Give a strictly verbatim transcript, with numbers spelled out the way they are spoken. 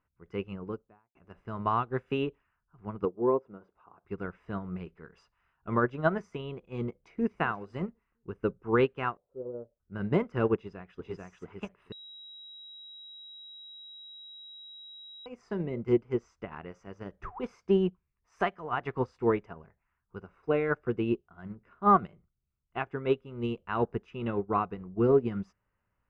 We're taking a look back at the filmography of one of the world's most popular filmmakers, emerging on the scene in two thousand with the breakout thriller Memento, which is actually his actually his film. He cemented his status as a twisty psychological storyteller with a flair for the uncommon. After making the Al Pacino Robin Williams